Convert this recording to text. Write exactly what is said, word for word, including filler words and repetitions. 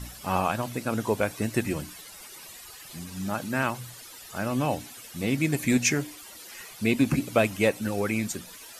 Uh, I don't think I'm going to go back to interviewing. Not now. I don't know. Maybe in the future. Maybe if I get an audience of